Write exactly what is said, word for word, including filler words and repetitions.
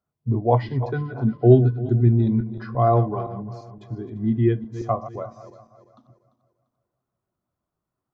The Washington and Old Dominion Trail runs to the immediate southwest.